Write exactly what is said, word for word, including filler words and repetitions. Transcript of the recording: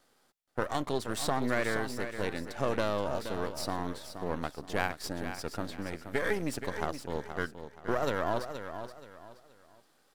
Her uncles were songwriters. They played in Toto, also wrote songs for Michael Jackson, so comes from a very musical household. Her brother also